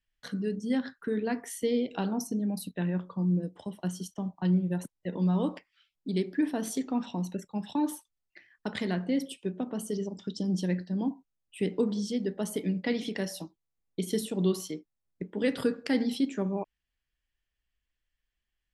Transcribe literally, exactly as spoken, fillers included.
de dire que l'accès à l'enseignement supérieur comme prof assistant à l'université au Maroc, il est plus facile qu'en France. Parce qu'en France, après la thèse, tu ne peux pas passer les entretiens directement. Tu es obligé de passer une qualification. Et c'est sur dossier. Et pour être qualifié, tu vas avoir